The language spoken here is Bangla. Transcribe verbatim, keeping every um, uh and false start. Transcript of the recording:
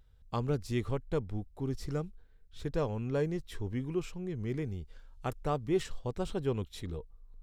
আমরা যে ঘরটা বুক করেছিলাম সেটা অনলাইনে ছবিগুলোর সঙ্গে মেলেনি আর তা বেশ হতাশাজনক ছিল।